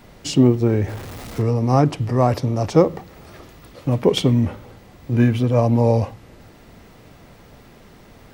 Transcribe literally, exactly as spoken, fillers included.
Some of the acrylamide to brighten that up. And I'll put some leaves that are more